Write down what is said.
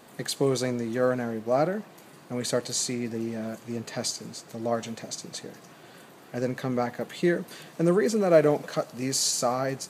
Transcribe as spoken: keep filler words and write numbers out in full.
exposing the urinary bladder, and we start to see the, uh, the intestines, the large intestines here. I then come back up here, and the reason that I don't cut these sides